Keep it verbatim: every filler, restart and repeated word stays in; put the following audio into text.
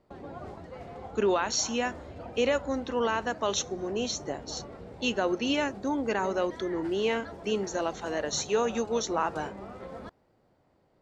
Croàcia era controlada pels comunistes i gaudia d'un grau d'autonomia dins de la Federació Iugoslava.